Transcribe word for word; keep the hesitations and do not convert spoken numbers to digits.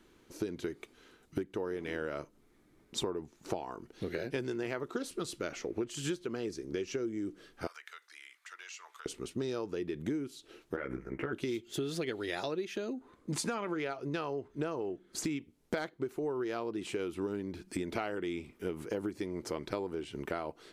authentic Victorian era sort of farm. Okay. And then they have a Christmas special, which is just amazing. They show you how they cook the traditional Christmas meal. They did goose rather than turkey. So is this like a reality show? It's not a reality. No, no. See, back before reality shows ruined the entirety of everything that's on television, Kyle,